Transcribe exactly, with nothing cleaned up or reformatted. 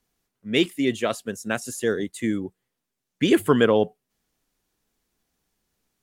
make the adjustments necessary to be a formidable